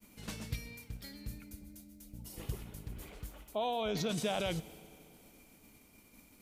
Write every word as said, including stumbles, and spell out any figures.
Oh, isn't that a